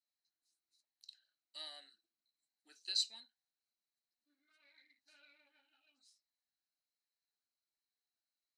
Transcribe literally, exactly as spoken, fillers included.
Um, with this one,